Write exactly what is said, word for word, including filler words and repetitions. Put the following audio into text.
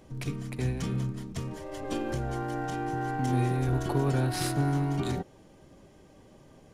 que quer meu coração de